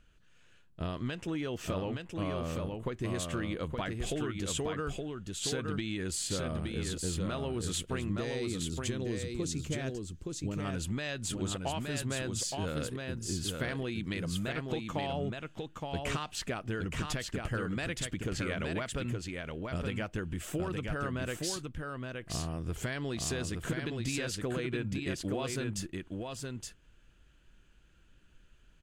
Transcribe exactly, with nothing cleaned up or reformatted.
Uh, mentally ill fellow, uh, mentally ill fellow, uh, quite the history uh, of bipolar history disorder, of bipolar disorder, said to be as said to be uh, as, as, as mellow as a spring as day, as and as gentle as a pussycat. Went on his meds, was off his meds, was off his meds. His family made a medical call. Medical call. The cops got there to protect the paramedics because he had a weapon. Because he had a weapon. They got there before the paramedics. Before the paramedics. The family says it could have been de-escalated. It wasn't. It wasn't.